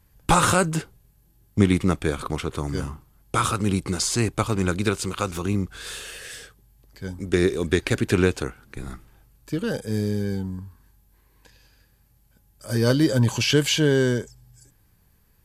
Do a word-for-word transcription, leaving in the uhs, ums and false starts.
פחד מלהתנפח, כמו שאתה אומר. כן. פחד מלהתנסה, פחד מלהגיד על עצמך דברים כן. בקפיטל לטר. כן. תראה, היה לי, אני חושב ש...